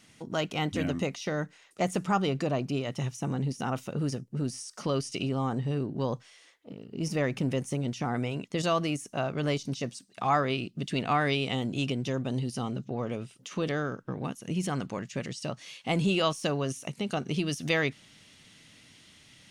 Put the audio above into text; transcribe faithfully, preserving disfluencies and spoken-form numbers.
like enter yeah. the picture. That's a, probably a good idea to have someone who's not a who's a, who's close to Elon, who will. He's very convincing and charming. There's all these uh, relationships Ari between Ari and Egan Durbin, who's on the board of Twitter or what's he's on the board of Twitter still, and he also was I think on he was very